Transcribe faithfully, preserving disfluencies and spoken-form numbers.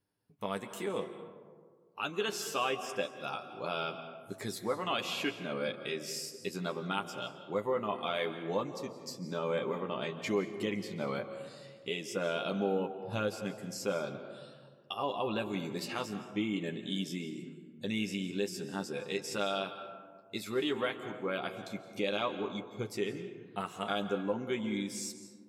by The Cure. I'm going to sidestep that, uh, because whether or not I should know it is is another matter. Whether or not I wanted to know it, whether or not I enjoyed getting to know it, is uh, a more personal concern. I'll, I'll level you. This hasn't been an easy an easy listen, has it? It's uh, it's really a record where I think you get out what you put in, uh-huh. and the longer you